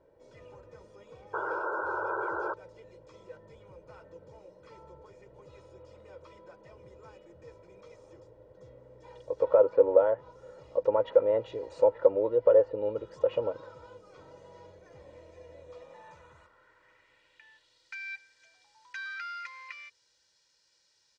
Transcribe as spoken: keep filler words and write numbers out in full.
Ao tocar o celular, automaticamente o som fica mudo e aparece o número que está chamando.